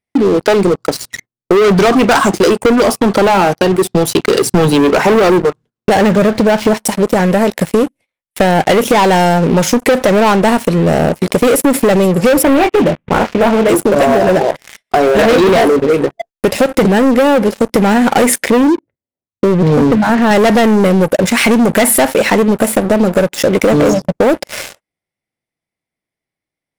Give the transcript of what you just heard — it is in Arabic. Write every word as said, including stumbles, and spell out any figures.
وتلج متكسر، واضربي بقى هتلاقيه كله اصلا طالع تلج سموزي سموزي بيبقى حلو قوي برضه. لا انا جربت بقى، في واحده صاحبتي عندها الكافيه فقالت لي على مشروب كده بتعمله عندها في في الكافيه اسمه فلامينجو، هي مسميها كده ما اعرفش بقى هو ده اسمه كده ولا لا. ايوه بتحط المانجا وبتحط معاها ايس كريم وبتحط معاها لبن مج... مش حليب مكثف. ايه حليب مكثف ده؟ ما جربتوش قبل كده في اي وصفات.